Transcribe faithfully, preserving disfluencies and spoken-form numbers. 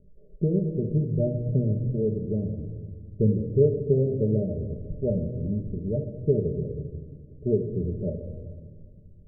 Spirit was his back turned toward the ground, when the short sword of the lad was flung beneath his left shoulder blade, straight through the heart.